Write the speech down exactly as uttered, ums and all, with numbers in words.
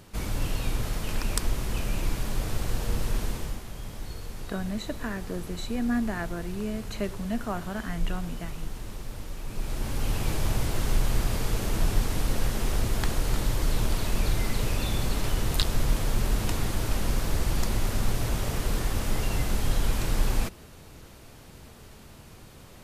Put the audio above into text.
دانش پردازشی من درباره چگونه کارها را انجام می‌دهیم.